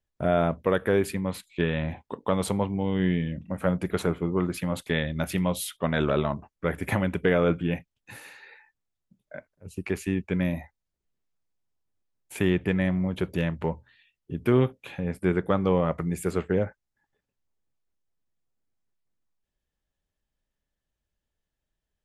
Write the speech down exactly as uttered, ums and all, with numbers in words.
Ah, por acá decimos que cu- cuando somos muy, muy fanáticos del fútbol, decimos que nacimos con el balón prácticamente pegado al pie. Así que sí, tiene, sí, tiene mucho tiempo. ¿Y tú, es- desde cuándo aprendiste a surfear?